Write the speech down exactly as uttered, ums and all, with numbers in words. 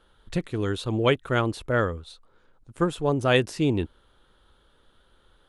in particular some white-crowned sparrows, the first ones I had seen in